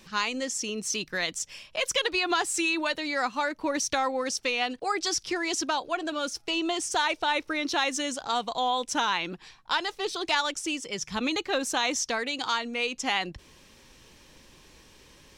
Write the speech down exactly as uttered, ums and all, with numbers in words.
behind-the-scenes secrets. It's going to be a must-see whether you're a hardcore Star Wars fan or just curious about one of the most famous sci-fi franchises of all time. Unofficial Galaxies is coming to Kosai starting on May tenth.